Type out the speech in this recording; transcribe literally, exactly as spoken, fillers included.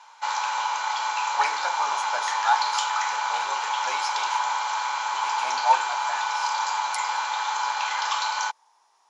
Cuenta con los personajes del juego de PlayStation y de Game Boy Advance.